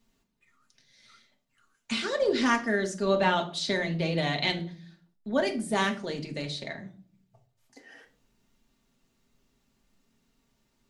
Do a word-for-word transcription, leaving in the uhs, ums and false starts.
How do hackers go about sharing data, and what exactly do they share?